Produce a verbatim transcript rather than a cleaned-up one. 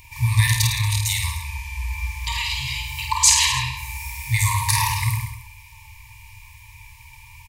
Umberto De Martino. E cosa fa? Mi fa un caldo.